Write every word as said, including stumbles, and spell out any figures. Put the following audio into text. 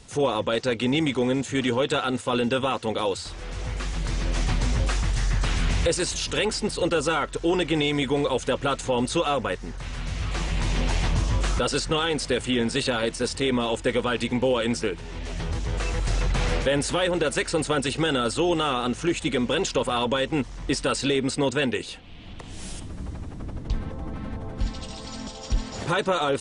Vorarbeitergenehmigungen für die heute anfallende Wartung aus. Es ist strengstens untersagt, ohne Genehmigung auf der Plattform zu arbeiten. Das ist nur eins der vielen Sicherheitssysteme auf der gewaltigen Bohrinsel. Wenn zweihundertsechsundzwanzig Männer so nah an flüchtigem Brennstoff arbeiten, ist das lebensnotwendig. Piper